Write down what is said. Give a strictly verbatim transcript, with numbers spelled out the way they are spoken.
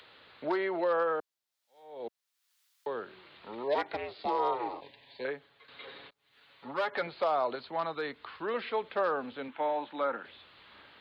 We were, oh, word, reconciled. See? Reconciled. It's one of the crucial terms in Paul's letters.